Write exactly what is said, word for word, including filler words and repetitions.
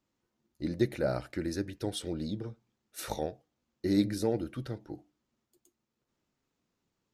Il déclare que les habitants sont libres, francs et exempts de tout impôt.